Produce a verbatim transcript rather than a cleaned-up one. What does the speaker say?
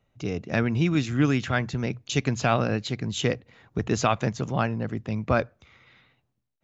did. I mean, he was really trying to make chicken salad out of chicken shit with this offensive line and everything. But